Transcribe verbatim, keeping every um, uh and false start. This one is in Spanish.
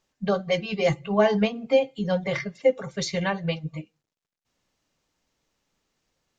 donde vive actualmente y donde ejerce profesionalmente.